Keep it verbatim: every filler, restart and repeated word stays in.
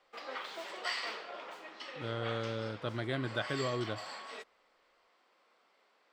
آه طب ما جامد ده، حلو قوي ده.